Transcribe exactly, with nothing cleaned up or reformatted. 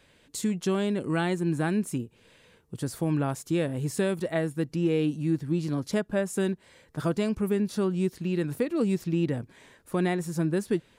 to join Rise Mzansi, which was formed last year. He served as the D A Youth Regional Chairperson, the Gauteng Provincial Youth Leader, and the Federal Youth Leader. For analysis on this,